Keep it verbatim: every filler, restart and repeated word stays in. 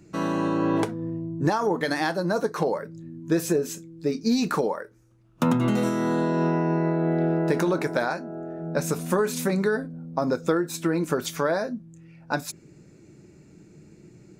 Now we're going to add another chord. This is the E chord. Take a look at that. That's the first finger on the third string, first fret. I'm